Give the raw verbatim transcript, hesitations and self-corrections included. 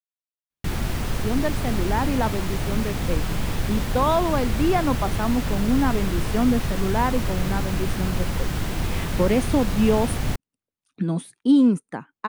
Del celular y la bendición de Facebook, y todo el día nos pasamos con una bendición de celular y con una bendición de Facebook. Por eso Dios nos insta